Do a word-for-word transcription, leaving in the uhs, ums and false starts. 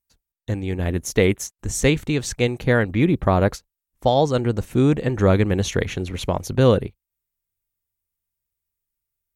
In the United States, the safety of skincare and beauty products falls under the Food and Drug Administration's responsibility.